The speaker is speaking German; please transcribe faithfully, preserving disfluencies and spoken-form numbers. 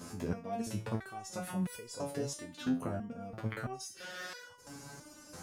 Wir beide sind Podcaster vom Face of Death, dem True Crime äh, Podcast.